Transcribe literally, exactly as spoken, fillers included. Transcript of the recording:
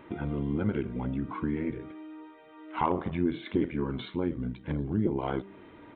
and the limited one you created. How could you escape your enslavement and realize